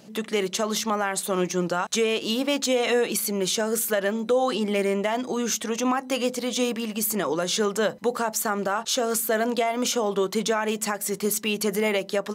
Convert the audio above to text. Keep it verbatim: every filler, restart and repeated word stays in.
Yürüttükleri çalışmalar sonucunda C İ ve C Ö isimli şahısların Doğu illerinden uyuşturucu madde getireceği bilgisine ulaşıldı. Bu kapsamda şahısların gelmiş olduğu ticari taksi tespit edilerek yapılan